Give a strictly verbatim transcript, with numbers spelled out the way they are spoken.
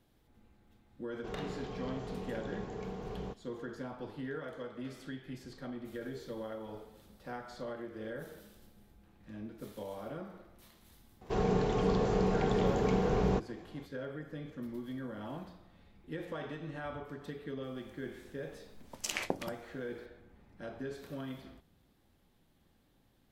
where the pieces join together. So for example here, I've got these three pieces coming together, so I will tack solder there and at the bottom. It keeps everything from moving around. If I didn't have a particularly good fit, I could, at this point,